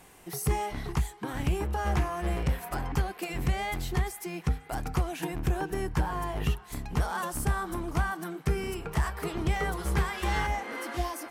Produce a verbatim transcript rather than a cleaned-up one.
Все мои пароли в потоке вечности, под кожей пробегаешь, но о самом главном ты так и не узнаешь.